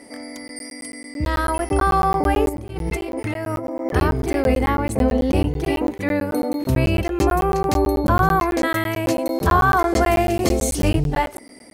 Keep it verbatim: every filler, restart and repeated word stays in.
Now it's always deep, deep blue. Up to eight hours, no leaking through. Free to move all night, always sleep at